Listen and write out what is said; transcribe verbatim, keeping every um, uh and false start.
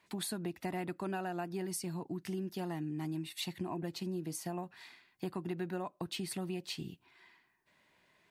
Působy, které dokonale ladily s jeho útlým tělem, na němž všechno oblečení viselo, jako kdyby bylo o číslo větší.